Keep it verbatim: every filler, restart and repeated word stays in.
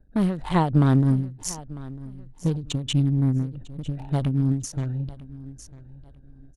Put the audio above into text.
I have had my moments, Lady Georgina murmured, with her head on one side.